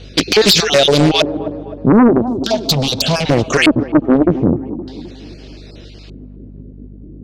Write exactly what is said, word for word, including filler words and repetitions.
Israel in what we expect to be a time of great